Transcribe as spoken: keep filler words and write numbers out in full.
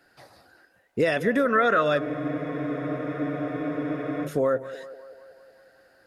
Yeah, if you're doing roto, I for